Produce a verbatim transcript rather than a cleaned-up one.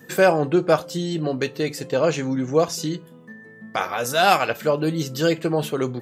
faire en deux parties, m'embêter, et cetera. J'ai voulu voir si, par hasard, la fleur de lys directement sur le bouquin